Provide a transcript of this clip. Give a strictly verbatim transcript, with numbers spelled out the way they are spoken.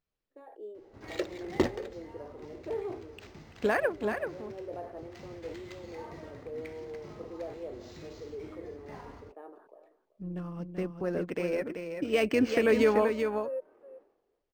Y permanentemente interactúo con el perro. Claro, claro, Yo po. en el departamento donde vivo no, no puedo, porque ya vi el alcalde le dijo que no aceptaba mascotas. No te No puedo te puedo creer. creer. ¿Y a quién ¿Y se a lo quién se lo llevó? llevó?